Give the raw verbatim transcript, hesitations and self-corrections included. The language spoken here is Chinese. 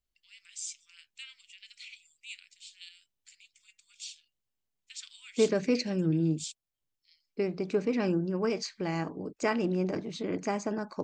我也蛮喜欢的，但是我觉得那个太油腻了，就是肯定不会多吃，但是偶尔吃的对的，非常油腻。对对，就非常油腻，我也吃不来。我家里面的就是家乡的口